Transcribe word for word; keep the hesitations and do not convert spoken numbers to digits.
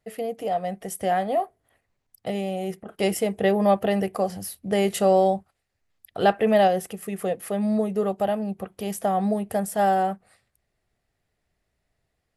definitivamente este año, eh, porque siempre uno aprende cosas. De hecho, la primera vez que fui fue, fue muy duro para mí porque estaba muy cansada.